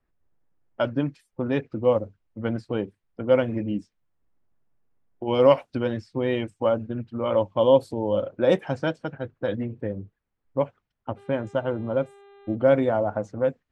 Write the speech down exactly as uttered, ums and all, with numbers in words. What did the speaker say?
قدمت في كلية تجارة في بني سويف، تجارة إنجليزي. ورحت بني سويف وقدمت الورقة وخلاص، ولقيت حاسبات فتحت التقديم تاني. رحت حرفيا ساحب الملف وجري على حاسبات.